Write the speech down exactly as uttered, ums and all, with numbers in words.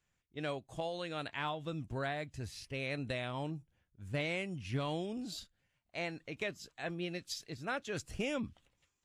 you know, calling on Alvin Bragg to stand down Van Jones. And it gets, I mean, it's, it's not just him.